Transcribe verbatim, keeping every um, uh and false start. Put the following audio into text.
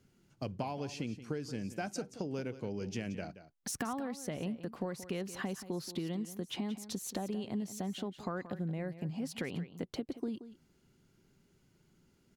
abolishing prisons. That's a political agenda. Scholars say the course gives high school students the chance to study an essential part of American history that typically